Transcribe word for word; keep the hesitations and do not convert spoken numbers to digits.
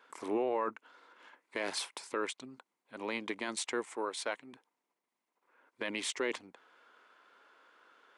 "The Lord," gasped Thurston, and leaned against her for a second. Then he straightened.